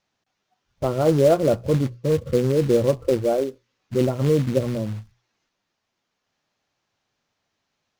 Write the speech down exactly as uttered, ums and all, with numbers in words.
Par ailleurs, la production craignait des représailles de l'armée birmane.